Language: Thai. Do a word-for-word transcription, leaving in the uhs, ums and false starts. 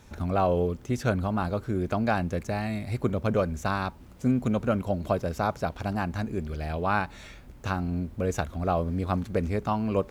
ของเราที่เชิญเข้ามาก็คือต้องการจะแจ้งให้คุณนพดลทราบซึ่งคุณนพดลคงพอจะทราบจากพนักงานท่านอื่นอยู่แล้วว่าทางบริษัทของเรามีความจำเป็นที่จะต้องลด